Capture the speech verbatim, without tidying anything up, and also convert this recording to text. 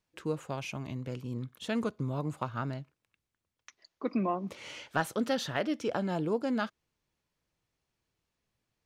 Kulturforschung in Berlin. Schönen guten Morgen, Frau Hamel. Guten Morgen. Was unterscheidet die analoge